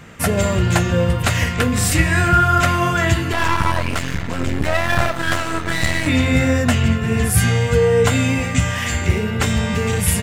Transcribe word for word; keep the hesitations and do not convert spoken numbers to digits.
And you and I will never be in this way.